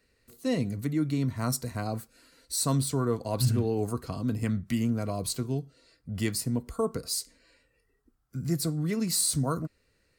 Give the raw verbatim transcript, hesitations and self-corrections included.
thing. A video game has to have some sort of obstacle mm-hmm. to overcome, and him being that obstacle gives him a purpose. It's a really smart